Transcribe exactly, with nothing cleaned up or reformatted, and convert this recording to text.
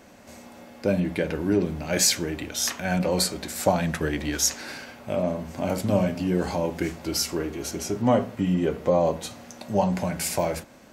then you get a really nice radius and also defined radius. Um, I have no idea how big this radius is. It might be about one point five